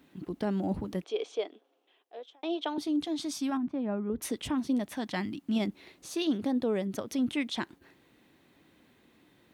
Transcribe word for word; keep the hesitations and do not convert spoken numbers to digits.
不断模糊的界限。而传艺中心正是希望借由如此创新的策展理念，吸引更多人走进剧场。